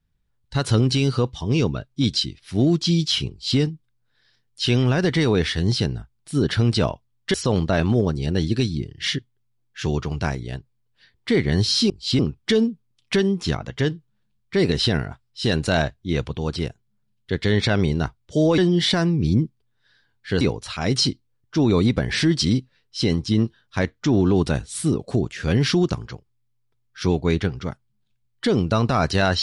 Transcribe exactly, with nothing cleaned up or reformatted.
他曾经和朋友们一起伏击请仙，请来的这位神仙呢，自称叫宋代末年的一个隐士。书中代言，这人姓姓真，真假的真，这个姓啊，现在也不多见。这真山民呢，颇真山民，是有才气，著有一本诗集，现今还著录在《四库全书》当中。书归正传，正当大家